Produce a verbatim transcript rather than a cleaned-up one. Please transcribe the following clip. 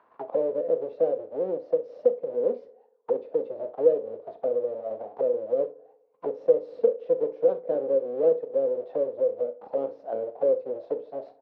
over every server view. It says secondaries, which features a gradient, that's by the name of a gradient. It says such a good track, and uh, right up there in terms of uh, class and quality and substance.